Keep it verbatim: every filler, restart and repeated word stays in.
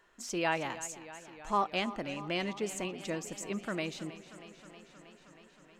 C I S. Paul Anthony manages Saint Joseph's information